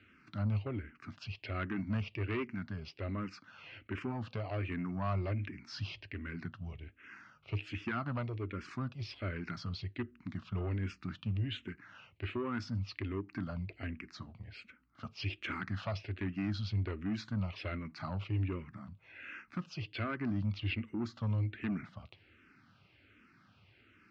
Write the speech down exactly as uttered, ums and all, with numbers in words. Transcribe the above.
eine Rolle. vierzig Tage und Nächte regnete es damals, bevor auf der Arche Noah Land in Sicht gemeldet wurde. vierzig Jahre wanderte das Volk Israel, das aus Ägypten geflohen ist, durch die Wüste, bevor es ins gelobte Land eingezogen ist. vierzig Tage fastete Jesus in der Wüste nach seiner Taufe im Jordan. vierzig Tage liegen zwischen Ostern und Himmelfahrt.